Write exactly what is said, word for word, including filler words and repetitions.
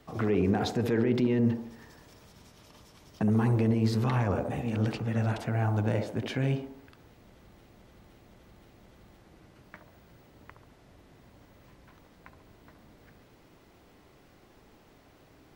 green, that's the viridian and manganese violet, maybe a little bit of that around the base of the tree.